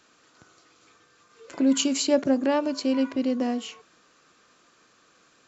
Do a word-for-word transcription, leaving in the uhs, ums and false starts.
включи все программы телепередач